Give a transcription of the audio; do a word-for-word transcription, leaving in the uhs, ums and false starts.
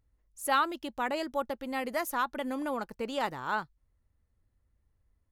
சாமிக்கு படையல் போட்ட பின்னாடி தான் சாப்பிடணும்னு உனக்கு தெரியாதா?